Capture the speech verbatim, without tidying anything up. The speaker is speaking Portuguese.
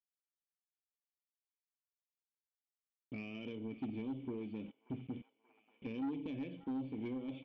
Cara, eu vou te dizer uma coisa. É muita responsa, viu? Eu acho